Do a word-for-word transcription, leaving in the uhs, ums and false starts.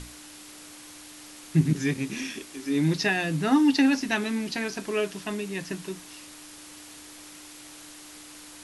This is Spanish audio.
Sí, sí, muchas, no, muchas gracias y también muchas gracias por lo de tu familia. Siento